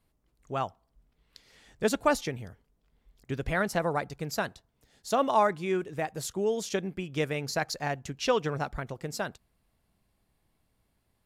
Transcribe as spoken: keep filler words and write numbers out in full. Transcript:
Well, there's a question here. Do the parents have a right to consent? Some argued that the schools shouldn't be giving sex ed to children without parental consent.